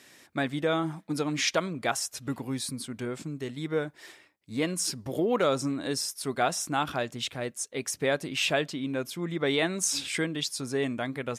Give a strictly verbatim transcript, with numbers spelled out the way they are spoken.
mal wieder unseren Stammgast begrüßen zu dürfen. Der liebe Jens Brodersen ist zu Gast, Nachhaltigkeitsexperte. Ich schalte ihn dazu. Lieber Jens, schön dich zu sehen. Danke, dass